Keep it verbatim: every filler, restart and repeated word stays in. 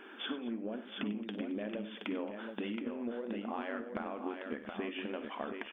whom we once deemed to be men of skill, they even more than I are bowed with vexation of heart.